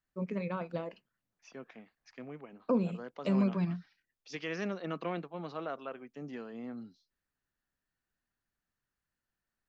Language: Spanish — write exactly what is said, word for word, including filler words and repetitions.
Como que salir a bailar. Sí, ok. Es que muy bueno. La verdad Uy, de es paso, muy bueno. bueno. Si quieres, en, en otro momento podemos hablar largo y tendido de,